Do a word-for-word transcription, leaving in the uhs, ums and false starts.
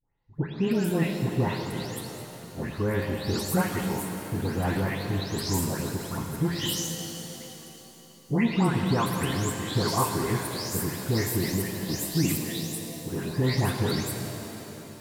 The feeling was subjective, and Greg was still skeptical to the direct principle level of competition. One point of doctrine which is so obvious that it scarcely admits to dispute, but at the same time